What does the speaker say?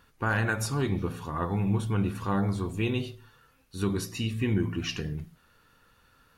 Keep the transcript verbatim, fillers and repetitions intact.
Bei einer Zeugenbefragung muss man die Fragen so wenig suggestiv wie möglich stellen.